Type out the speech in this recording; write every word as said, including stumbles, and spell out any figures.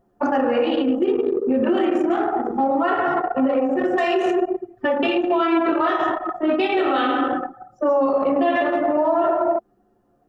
are very easy. You do this one homework in the exercise thirteen point one, second one. So in the four